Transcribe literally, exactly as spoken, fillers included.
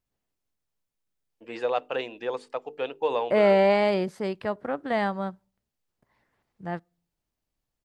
Em vez dela aprender, ela só tá copiando e colando, né? É, esse aí que é o problema. Né?